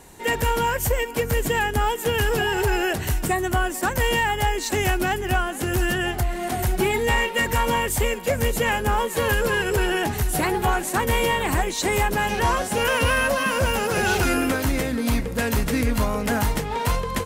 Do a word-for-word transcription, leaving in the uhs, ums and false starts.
Ne kalar sevgimize nazı, sen varsan eğer her şeye ben razı. Dillerde kalar sevgimize nazı, sen varsan eğer her şeye ben razı. Eşkin beni eleyip deli divane,